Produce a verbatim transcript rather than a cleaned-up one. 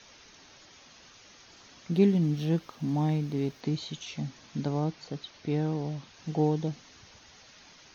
геленджик май две тысячи двадцать первого года